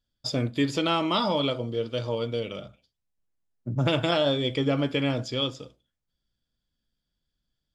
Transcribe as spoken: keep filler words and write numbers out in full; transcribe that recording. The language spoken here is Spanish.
¿Sentirse nada más o la convierte joven de verdad? Es que ya me tiene ansioso.